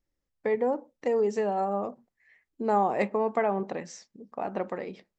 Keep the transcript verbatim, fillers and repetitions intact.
pero te hubiese dado, no, es como para un tres, cuatro por ahí.